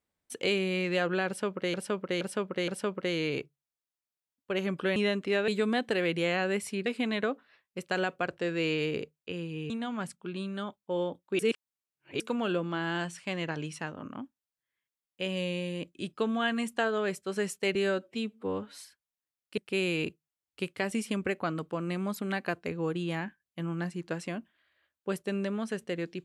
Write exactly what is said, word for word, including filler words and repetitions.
eh, de hablar sobre, sobre, sobre, sobre, por ejemplo, en identidad, yo me atrevería a decir de género, está la parte de eh, masculino, masculino o queer. Es como lo más generalizado, ¿no? Eh, y cómo han estado estos estereotipos que, que, que casi siempre cuando ponemos una categoría en una situación, pues tendemos a estereotipar